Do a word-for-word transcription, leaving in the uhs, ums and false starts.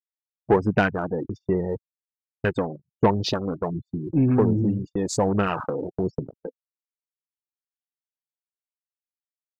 或是大家的一些那种装箱的东西，嗯、或者是一些收纳盒或什么的。